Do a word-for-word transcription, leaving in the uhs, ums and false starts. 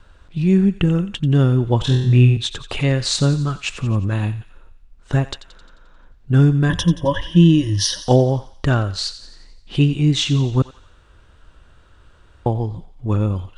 You don't know what it means to care so much for a man that, no matter what he is or does, he is your whole world.